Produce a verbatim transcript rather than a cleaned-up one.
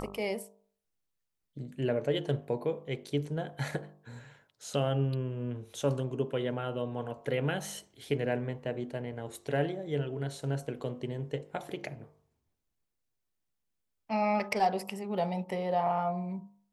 ¿De qué es? La verdad yo tampoco. Equidna son, son de un grupo llamado monotremas y generalmente habitan en Australia y en algunas zonas del continente africano. Ah, claro, es que seguramente era.